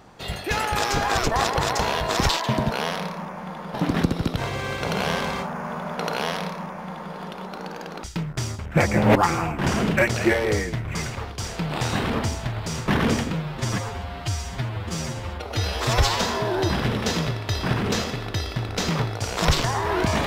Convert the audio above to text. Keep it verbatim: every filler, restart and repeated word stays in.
Second round, engage!